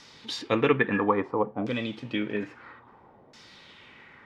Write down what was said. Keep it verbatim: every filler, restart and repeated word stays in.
a little bit in the way. So what I'm going to need to do is